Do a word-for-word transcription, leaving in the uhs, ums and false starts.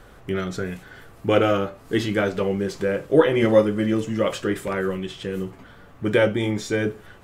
You know what I'm saying? But uh, make sure you guys don't miss that or any of our other videos. We drop straight fire on this channel. With that being said,